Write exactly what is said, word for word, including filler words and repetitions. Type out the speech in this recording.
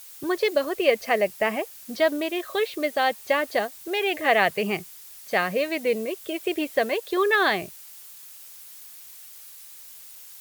मुझे बहुत ही अच्छा लगता है जब मेरे खुशमिजाज चाचा मेरे घर आते हैं, चाहे वे दिन में किसी भी समय क्यों न आएं।